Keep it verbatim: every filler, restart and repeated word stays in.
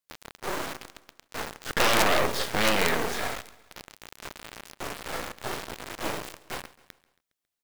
Fans, fans.